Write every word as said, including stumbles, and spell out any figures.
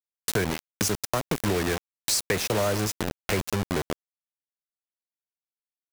attorney is a type of lawyer who specializes in patent law.